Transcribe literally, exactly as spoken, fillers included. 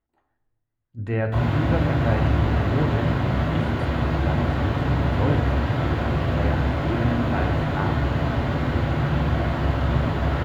Der Computervergleich wurde nicht ganz sollte, ebenfalls ab.